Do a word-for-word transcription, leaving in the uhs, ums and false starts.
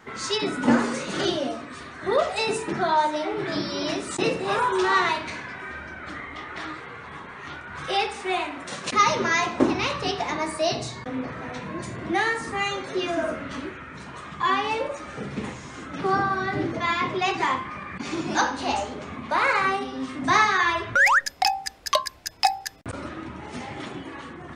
She is not here. Who is calling, please? This is Mike. It's friend. Hi, Mike. Can I take a message? No, thank you. I'll call back later. Okay. Bye. Bye.